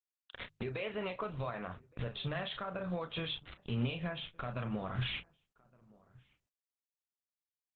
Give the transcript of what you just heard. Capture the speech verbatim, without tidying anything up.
Ljubezen je kot vojna. Začneš, kadar hočeš in nehaš, kadar moraš.